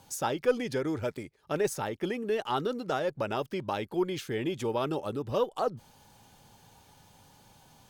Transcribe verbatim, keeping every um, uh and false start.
સાયકલની જરૂર હતી અને સાયકલિંગને આનંદદાયક બનાવતી બાઇકોની શ્રેણી જોવાનો અનુભવ અદ્